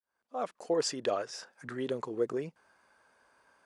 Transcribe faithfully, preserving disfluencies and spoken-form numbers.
"Of course he does," agreed Uncle Wiggily.